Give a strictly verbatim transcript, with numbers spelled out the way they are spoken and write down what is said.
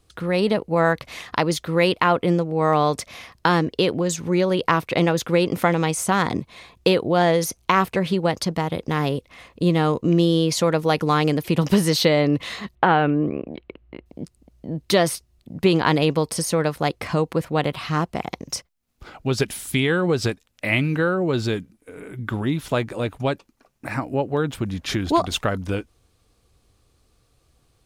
great at work. I was great out in the world. Um, it was really after, and I was great in front of my son. It was after he went to bed at night, you know, me sort of like lying in the fetal position, um, just being unable to sort of like cope with what had happened. Was it fear? Was it anger? Was it uh, grief? Like, like what, how, what words would you choose well, to describe the